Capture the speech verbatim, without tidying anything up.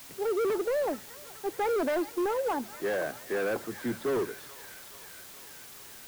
Well, you look there. I tell you, there's no one. Yeah, yeah, that's what you told us.